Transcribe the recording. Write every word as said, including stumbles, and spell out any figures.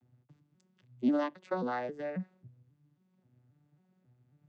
Electrolyzer.